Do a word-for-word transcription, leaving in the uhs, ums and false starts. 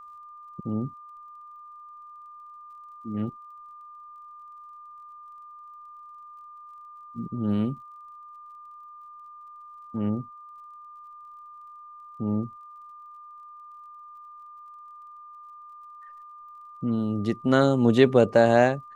हम्म। हम्म। हम्म। हम्म। हम्म। हम्म, जितना मुझे पता है,